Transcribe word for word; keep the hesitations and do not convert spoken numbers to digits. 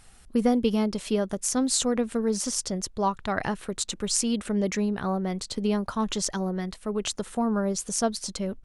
We then began to feel that some sort of a resistance blocked our efforts to proceed from the dream element to the unconscious element for which the former is the substitute.